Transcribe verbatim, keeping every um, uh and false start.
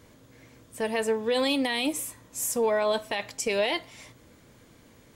So it has a really nice swirl effect to it.